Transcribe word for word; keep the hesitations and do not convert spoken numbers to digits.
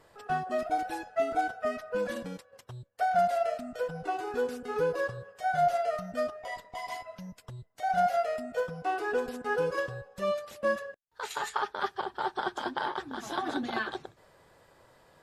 你笑什么呀？